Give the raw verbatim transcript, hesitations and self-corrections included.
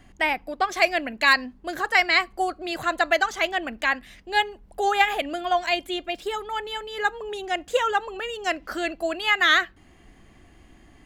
แต่กูต้องใช้เงินเหมือนกันมึงเข้าใจไหมกูมีความจำเป็นต้องใช้เงินเหมือนกันเงินกูยังเห็นมึงลงไอจีไปเที่ยวโน่นนี่นี่แล้วมึงมีเงินเที่ยวแล้วมึงไม่มีเงินคืนกูเนี่ยนะ